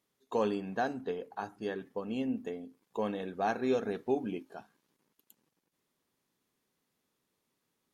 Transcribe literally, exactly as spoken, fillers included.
Colindante hacia el poniente con el barrio República.